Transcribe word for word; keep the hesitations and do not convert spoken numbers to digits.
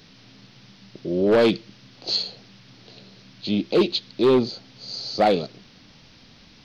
Wait. G H is silent.